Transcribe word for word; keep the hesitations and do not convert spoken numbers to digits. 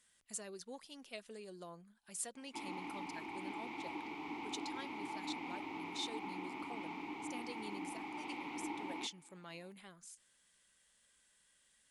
As I was walking carefully along, I suddenly came in contact with an object, which a timely flash of lightning showed me was Colin, standing in exactly the opposite direction from my own house.